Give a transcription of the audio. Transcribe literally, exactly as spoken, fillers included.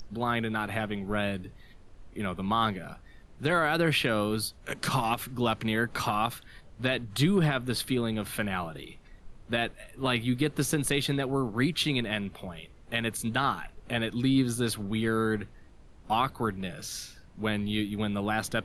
blind and not having read, you know, the manga. There are other shows, cough, Gleipnir, cough, that do have this feeling of finality. That, like, you get the sensation that we're reaching an end point, and it's not. And it leaves this weird awkwardness when you when the last episode